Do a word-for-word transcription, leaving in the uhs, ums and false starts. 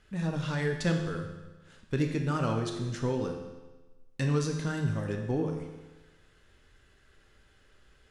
had a higher temper, but he could not always control it, and was a kind-hearted boy.